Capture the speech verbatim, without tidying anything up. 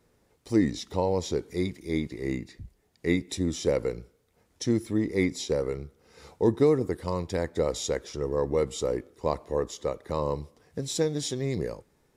Please call us at eight eight eight, eight two seven, two three eight seven or go to the Contact Us section of our website, clock parts dot com, and send us an email.